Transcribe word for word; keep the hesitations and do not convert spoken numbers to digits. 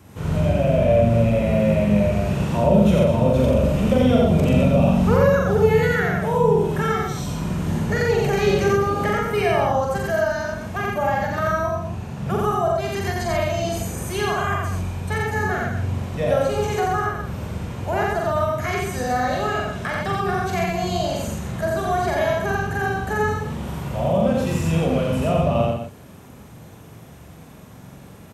呃，好久好久了，应该要五年了吧？啊，五年啊！哦 ，gosh， 那你可以跟 Garfield 这个外国来的猫，如果我对这个 Chinese C O Art 篆刻嘛有兴趣的话，我要怎么开始呢？因为 I don't know Chinese， 可是我想要刻刻刻。哦，那其实我们只要把